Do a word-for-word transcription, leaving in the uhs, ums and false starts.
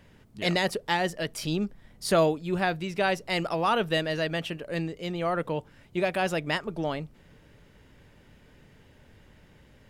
Yeah. And that's as a team. So you have these guys, and a lot of them, as I mentioned in in the article, you got guys like Matt McGloin.